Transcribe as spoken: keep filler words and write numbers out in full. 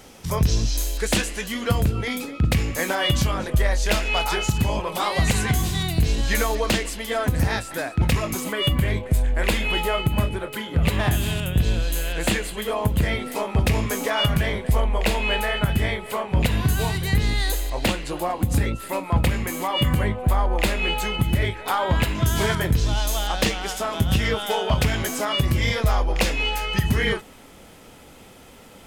From cause sister, you don't need it. And I ain't trying to gash up, I just call them how I see. You know what makes me unhappy? That when brothers make babies and leave a young mother to be unhappy. And since we all came from a woman, got our name from a woman, and I came from a woman, I wonder why we take from our women, why we rape our women, do we hate our women? I think it's time to kill for our women, time to heal our women, be real.